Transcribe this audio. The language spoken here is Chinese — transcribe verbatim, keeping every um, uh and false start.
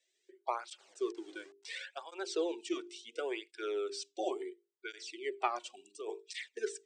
八重奏，对不对？然后那时候我们就有提到一个 spoil 的弦乐八重奏，那个